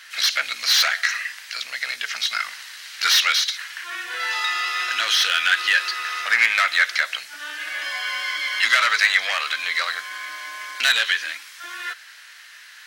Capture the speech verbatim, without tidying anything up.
Spend in the sack. Doesn't make any difference now. Dismissed. Uh, no, sir, not yet. What do you mean, not yet, Captain? You got everything you wanted, didn't you, Gallagher? Not everything.